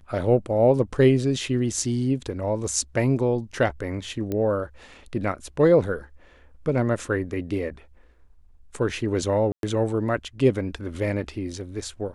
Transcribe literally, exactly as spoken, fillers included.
I hope all the praises she received and all the spangled trappings she wore did not spoil her, but I'm afraid they did, for she was always overmuch given to the vanities of this world.